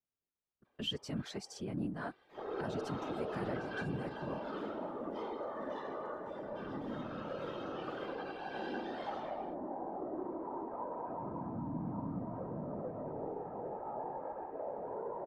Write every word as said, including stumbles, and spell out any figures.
życiem chrześcijanina, a życiem człowieka religijnego.